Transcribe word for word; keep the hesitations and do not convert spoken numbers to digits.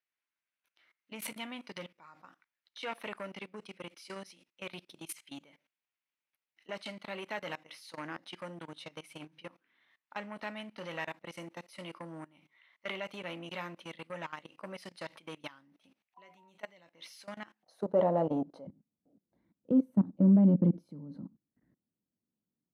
L'insegnamento del Papa ci offre contributi preziosi e ricchi di sfide. La centralità della persona ci conduce, ad esempio, al mutamento della rappresentazione comune relativa ai migranti irregolari come soggetti devianti. La dignità della persona supera la legge. Essa è un bene prezioso.